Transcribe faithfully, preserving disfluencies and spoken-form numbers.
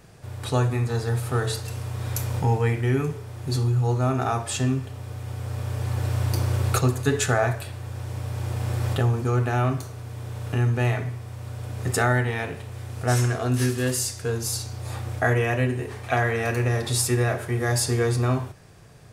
plugins as our first. What we do is we hold down Option, click the track, then we go down, and then bam, it's already added. But I'm gonna undo this because I already added it. I already added it. I just did that for you guys so you guys know.